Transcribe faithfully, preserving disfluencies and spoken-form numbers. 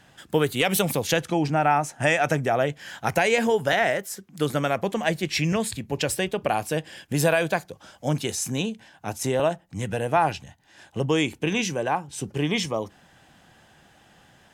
Poviete, ja by som chcel všetko už naraz, hej, a tak ďalej. A tá jeho vec, to znamená potom aj tie činnosti počas tejto práce vyzerajú takto. On tie sny a ciele nebere vážne. Lebo ich príliš veľa, sú príliš veľké.